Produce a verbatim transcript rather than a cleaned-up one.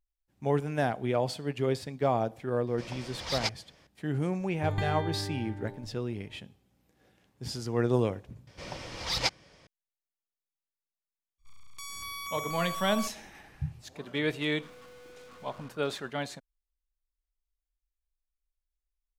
More than that, we also rejoice in God through our Lord Jesus Christ, through whom we have now received reconciliation. This is the word of the Lord. Well, good morning, friends. It's good to be with you. Welcome to those who are joining us.